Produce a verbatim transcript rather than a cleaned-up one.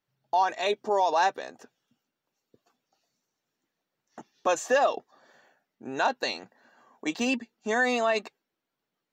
on April eleventh. But still, nothing. We keep hearing, like,